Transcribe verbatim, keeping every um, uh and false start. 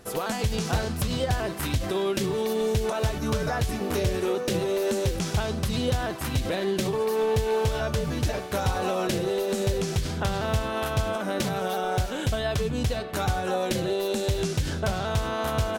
Swiney, auntie, auntie, Tolu. I like the way that thing they rotate. Auntie, auntie, bello. Oh yeah, baby, take a lolly. Ah, nah. Oh yeah, baby, take a lolly. Ah.